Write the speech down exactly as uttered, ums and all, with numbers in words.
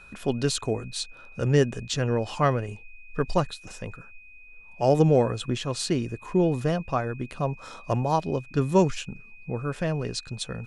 Fitful discords amid the general harmony perplexed the thinker, all the more as we shall see the cruel vampire become a model of devotion where her family is concerned.